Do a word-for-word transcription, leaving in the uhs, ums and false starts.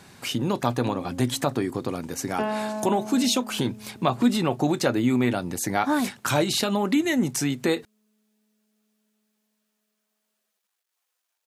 品の建物ができたということなんですが、この富士食品、まあ、富士の昆布茶で有名なんですが、はい、会社の理念について